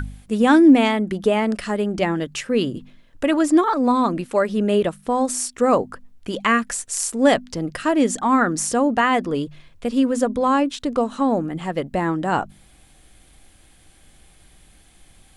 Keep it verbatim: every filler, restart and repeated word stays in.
The young man began cutting down a tree, but it was not long before he made a false stroke. The axe slipped and cut his arm so badly that he was obliged to go home and have it bound up.